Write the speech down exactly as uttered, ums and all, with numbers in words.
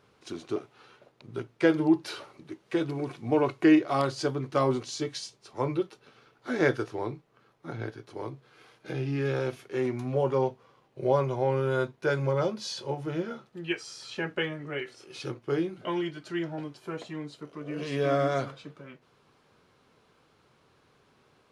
Dus de, de Kenwood, the Kenwood Model K R seven thousand six hundred. I had that one. I had that one. And you have a model one hundred ten Marantz over here. Yes, champagne engraved. Champagne. Only the three hundred first units were produced. Yeah. In Champagne.